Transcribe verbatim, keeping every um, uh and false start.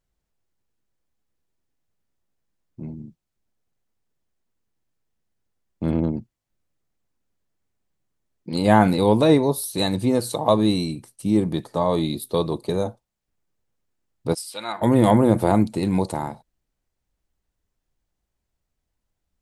مم. مم. يعني والله بص، يعني في ناس صحابي كتير بيطلعوا يصطادوا كده، بس انا عمري عمري ما فهمت ايه المتعة.